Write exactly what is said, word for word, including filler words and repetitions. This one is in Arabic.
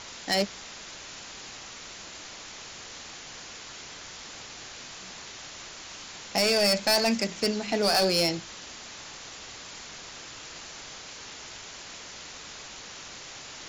اي ايوه، هي فعلا كانت فيلم حلو قوي يعني.